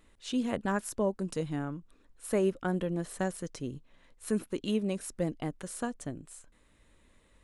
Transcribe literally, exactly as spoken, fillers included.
She had not spoken to him, save under necessity, since the evening spent at the Suttons.